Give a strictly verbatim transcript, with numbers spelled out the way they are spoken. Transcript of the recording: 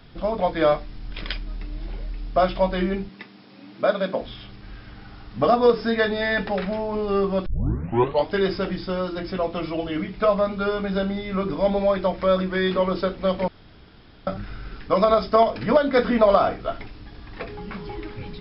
trente, trente et un. Page trente et un. Bonne réponse. Bravo, c'est gagné pour vous, euh, votre en téléserviceuse. Excellente journée. huit heures vingt-deux, mes amis. Le grand moment est enfin arrivé dans le sept neuf. Dans un instant, Johan Catherine en live.